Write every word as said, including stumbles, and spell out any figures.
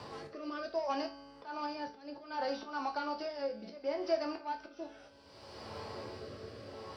કાર્યક્રમ આવે તો અનેક મકાનો અહીંયા સ્થાનિકોના રહીશોના મકાનો છે. જે બેન છે તેમને વાત કરશું.